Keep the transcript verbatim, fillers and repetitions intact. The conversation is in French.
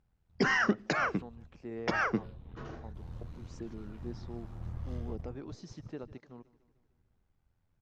fusion nucléaire afin de propulser le, le vaisseau. Ou euh, t'avais aussi cité la technologie